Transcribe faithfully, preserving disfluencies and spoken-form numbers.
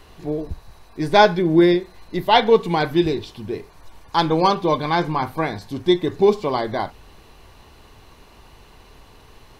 Is that the way? If I go to my village today and want to organize my friends to take a posture like that,